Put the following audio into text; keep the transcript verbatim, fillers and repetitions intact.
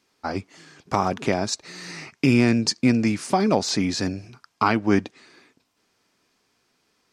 podcast. And in the final season, I would